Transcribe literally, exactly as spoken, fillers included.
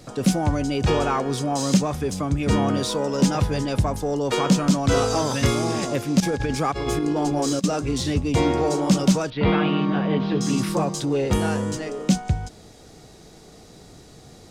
The foreign, they thought I was Warren Buffett. From here on, it's all or nothing. If I fall off, I turn on the oven. If you trip and drop a few long on the luggage, nigga, you roll on a budget. I ain't nothing to be fucked with. Nothing, nigga.